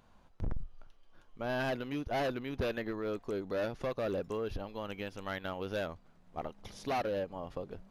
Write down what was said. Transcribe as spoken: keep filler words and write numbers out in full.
Man, I had to mute. I had to mute that nigga real quick, bro. Fuck all that bullshit. I'm going against him right now. What's that? About to slaughter that motherfucker.